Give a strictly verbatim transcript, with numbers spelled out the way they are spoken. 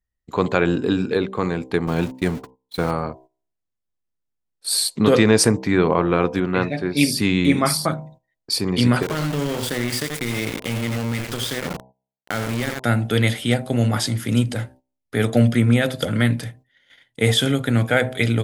contar el, el, el- con el tema del tiempo. O sea, s- no To- tiene sentido hablar de un exacto. antes Y, y si, más, cua- si ni y más siquiera. cuando se dice que en el momento cero había tanto energía como masa infinita, pero comprimida totalmente. Eso es lo que no cabe, es lo